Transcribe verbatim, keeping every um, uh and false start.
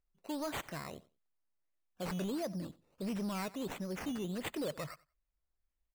Куласкал. С бледной, видимо, от вечного сидения в склепах.